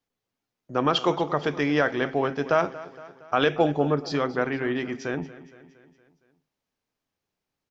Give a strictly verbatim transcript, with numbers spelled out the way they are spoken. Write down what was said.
Damaskoko kafetegiak lepo beteta, Alepon komertzioak berriro irekitzen...